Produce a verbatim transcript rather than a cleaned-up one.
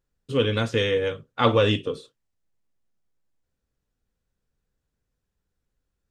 Suelen hacer aguaditos.